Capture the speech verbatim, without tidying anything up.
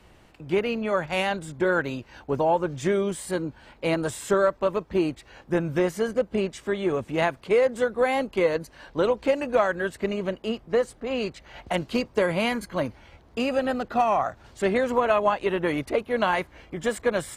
getting your hands dirty with all the juice and, and the syrup of a peach, then this is the peach for you. If you have kids or grandkids, little kindergartners can even eat this peach and keep their hands clean, even in the car. So here's what I want you to do. You take your knife, you're just going to